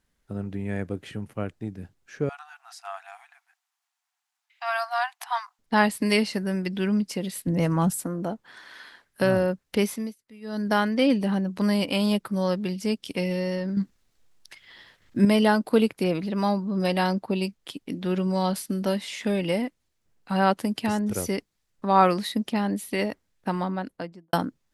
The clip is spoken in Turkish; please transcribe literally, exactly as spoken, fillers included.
Sanırım dünyaya bakışım farklıydı. Şu aralar nasıl, hala öyle mi? Bu aralar tam tersinde yaşadığım bir durum içerisindeyim aslında. Ha, Ee, pesimist bir yönden değil de hani buna en yakın olabilecek e, melankolik diyebilirim ama bu melankolik durumu aslında şöyle hayatın ıstırap. kendisi, varoluşun kendisi tamamen acıdan.